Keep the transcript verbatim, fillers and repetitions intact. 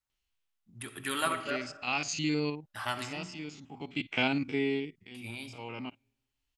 Yo, yo la Porque verdad, es ácido, ajá, es dime. ácido, es un poco picante, el Ok. sabor amarillo.